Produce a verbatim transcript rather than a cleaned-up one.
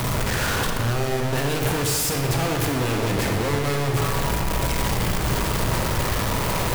Um, and then, of course, cinematography went to Rolo.